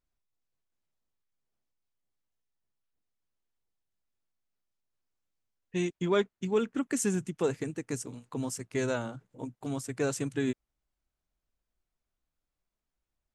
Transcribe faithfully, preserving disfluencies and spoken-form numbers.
Sí, igual, igual creo que es ese tipo de gente que son como se queda, o como se queda siempre